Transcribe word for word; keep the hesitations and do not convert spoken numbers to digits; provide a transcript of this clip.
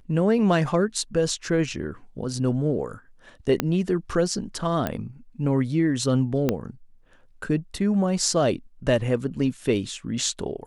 knowing my heart's best treasure was no more, that neither present time nor years unborn could to my sight that heavenly face restore.